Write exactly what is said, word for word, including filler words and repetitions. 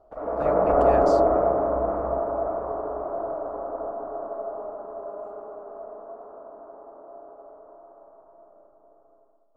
I only guess.